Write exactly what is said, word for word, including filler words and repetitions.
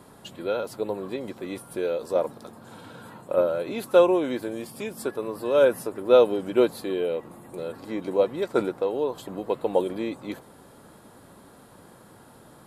Да, сэкономленные деньги-то есть заработок. И второй вид инвестиций, это называется, когда вы берете какие-либо объекты для того, чтобы вы потом могли их